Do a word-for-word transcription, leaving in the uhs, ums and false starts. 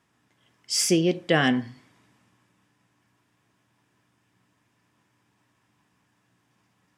See it done.